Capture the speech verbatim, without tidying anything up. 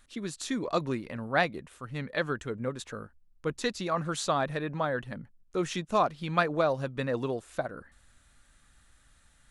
She was too ugly and ragged for him ever to have noticed her, but Titty on her side had admired him, though she thought he might well have been a little fatter.